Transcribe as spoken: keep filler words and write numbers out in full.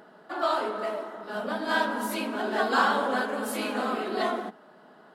Voille, la la la rusina, la la la rusino,